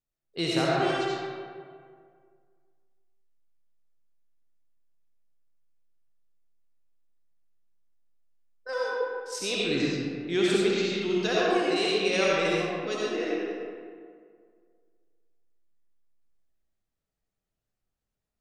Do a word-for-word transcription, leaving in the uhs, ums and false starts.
Exatamente. Simples. E o substituto era o René, que é a mesma coisa dele.